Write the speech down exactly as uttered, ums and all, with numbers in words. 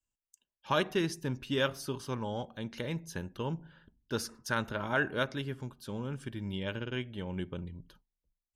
Heute ist Dampierre-sur-Salon ein Kleinzentrum, das zentral örtliche Funktionen für die nähere Region übernimmt.